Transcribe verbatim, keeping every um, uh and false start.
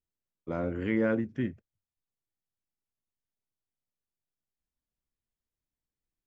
La réalité.